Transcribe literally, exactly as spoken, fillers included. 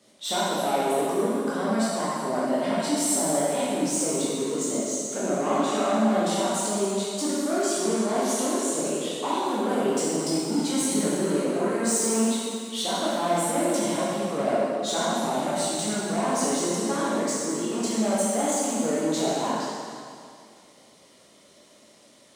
Shopify is the global commerce platform that helps you sell at every stage of your business. From the launch your online shop stage to the first real-life store stage, all the way to the did we just hit a million orders stage, Shopify is there to help you grow. Shopify helps you turn browsers into buyers with the internet's best converting checkout.